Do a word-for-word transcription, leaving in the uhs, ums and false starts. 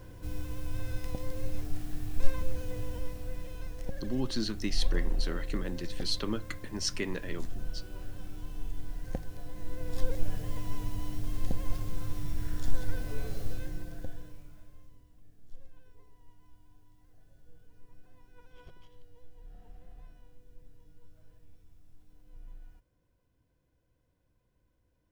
The waters of these springs are recommended for stomach and skin ailments.